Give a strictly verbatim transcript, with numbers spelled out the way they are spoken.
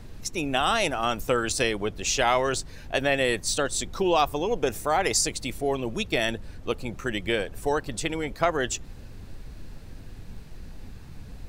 sixty-nine on Thursday with the showers, and then it starts to cool off a little bit Friday, sixty-four on the weekend, looking pretty good. For continuing coverage,